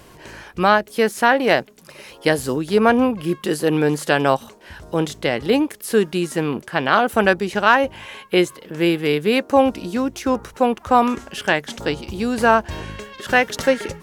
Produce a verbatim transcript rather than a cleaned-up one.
Maatje Salje. Ja, so jemanden gibt es in Münster noch. Und der Link zu diesem Kanal von der Bücherei ist w w w punkt youtube punkt com slash user slash